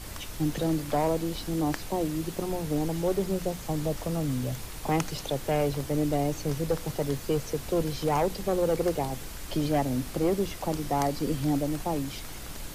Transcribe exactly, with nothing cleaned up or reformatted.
entrando dólares no nosso país e promovendo a modernização da economia. Com essa estratégia, o B N D E S ajuda a fortalecer setores de alto valor agregado, que geram empregos de qualidade e renda no país,